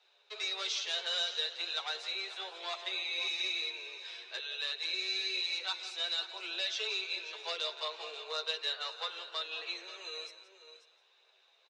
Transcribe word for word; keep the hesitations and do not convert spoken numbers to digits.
والشهادة العزيز الرحيم الذي أحسن كل شيء خلقه وبدأ خلق الإنسان